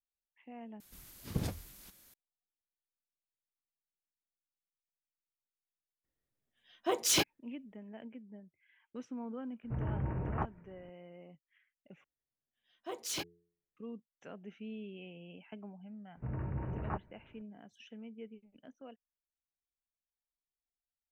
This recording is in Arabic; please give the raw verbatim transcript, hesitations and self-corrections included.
فعلا. هاتشي. جدا، لا جدا. بص، موضوع انك انت تقعد آه، هاتشي. المفروض تقضي فيه حاجة مهمة وتبقى مرتاح فيه، ان السوشيال ميديا دي من أسوأ